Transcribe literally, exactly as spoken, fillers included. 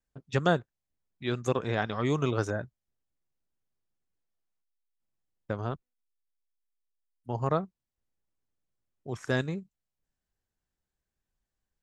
جمال. ينظر يعني عيون الغزال. تمام. مهرة. والثاني؟